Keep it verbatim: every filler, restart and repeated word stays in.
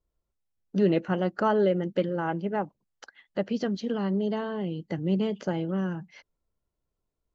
อยู่ในพารากอนเลยมันเป็นร้านที่แบบแต่พี่จำชื่อร้านไม่ได้แต่ไม่แน่ใจว่า